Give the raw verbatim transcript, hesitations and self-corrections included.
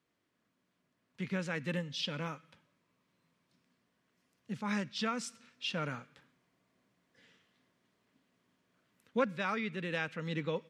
because I didn't shut up. If I had just shut up, what value did it add for me to go